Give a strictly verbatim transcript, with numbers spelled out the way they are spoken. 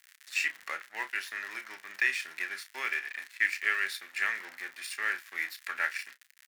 Sheep, but workers on illegal plantations get exploited, and huge areas of jungle get destroyed for its production.